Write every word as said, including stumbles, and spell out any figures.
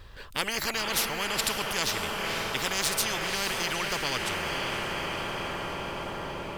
আমি এখানে আমার সময় নষ্ট করতে আসিনি, এখানে এসেছি অভিনয়ের এই রোলটা পাওয়ার জন্য।